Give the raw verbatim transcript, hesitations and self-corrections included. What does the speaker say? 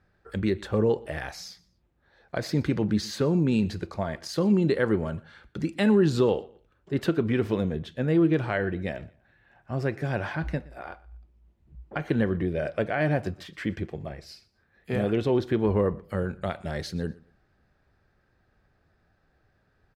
and be a total ass. I've seen people be so mean to the client, so mean to everyone, but the end result, they took a beautiful image and they would get hired again. I was like, God, how can, I, I could never do that. Like I'd have to t- treat people nice. Yeah. You know, there's always people who are, are not nice and they're,